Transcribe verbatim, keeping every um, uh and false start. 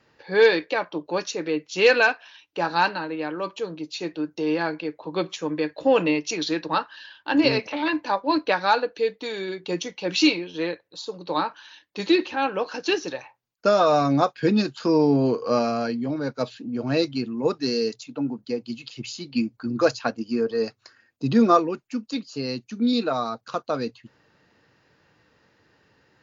그 값도 고체배 제라 가가나리아 롭종기 체도 대야게 고급 좀배 코네 찍으세요 동안 아니 그냥 타고 가가를 배도 개주 캡시 송동안 드디 그냥 로카즈래 다가 편이투 어 용매값 용액이 로데 지동국 개주 캡시기 근거 차디기열에 드디가 로 쭉직제 쭉니라 카타베